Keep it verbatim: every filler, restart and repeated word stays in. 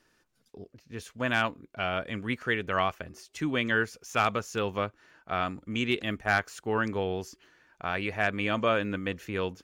just went out uh, and recreated their offense. Two wingers, Saba, Silva, um, immediate impact, scoring goals. Uh, you had Muyumba in the midfield.